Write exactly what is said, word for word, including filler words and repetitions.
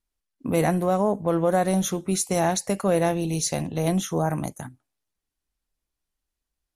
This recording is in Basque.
Beranduago bolboraren su piztea hasteko erabili zen, lehen su-armetan.